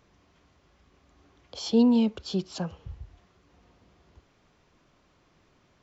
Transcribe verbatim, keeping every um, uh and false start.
синяя птица